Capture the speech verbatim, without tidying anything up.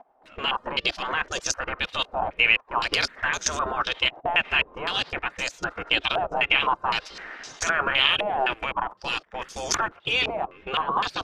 На телефонах на частоте пятьсот сорок девять килогерц также вы можете это делать непосредственно в интернет, зайдя на сайт Крым Реалии, выбрав вкладку «Слушать» или на нашу